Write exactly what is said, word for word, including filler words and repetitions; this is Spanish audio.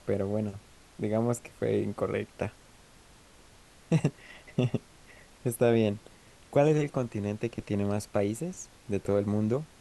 pero bueno, digamos que fue incorrecta. Está bien. ¿Cuál es el continente que tiene más países de todo el mundo?